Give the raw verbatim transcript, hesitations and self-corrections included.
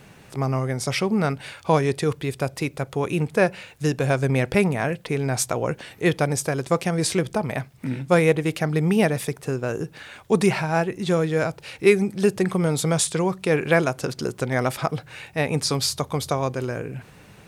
Mannaorganisationen har ju till uppgift att titta på inte vi behöver mer pengar till nästa år utan istället vad kan vi sluta med? Mm. Vad är det vi kan bli mer effektiva i? Och det här gör ju att i en liten kommun som Österåker, relativt liten i alla fall, eh, inte som Stockholms stad eller